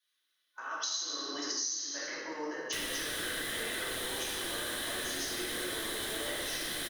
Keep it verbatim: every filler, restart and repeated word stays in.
absolutely despicable that Ginger and Greg are both houses.